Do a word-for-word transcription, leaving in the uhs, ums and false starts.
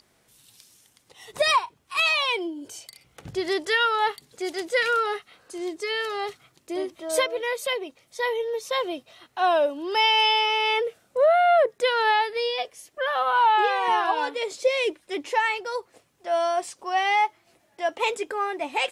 The end! Do-do-do, do-do-do, do-do-do, do-do-do. Soapy, no soapy, soapy, no soapy. Oh man! Woo! Dora the Explorer! Yeah, all the shapes, the triangle, the square, the pentagon, the hex.